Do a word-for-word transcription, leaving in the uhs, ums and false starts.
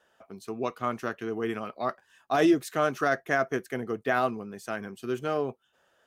And so what contract are they waiting on? Ayuk's contract cap hit's going to go down when they sign him. So there's no